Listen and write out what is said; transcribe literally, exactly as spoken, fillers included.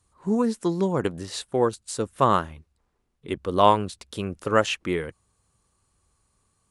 Who is the lord of this forest so fine? It belongs to King Thrushbeard.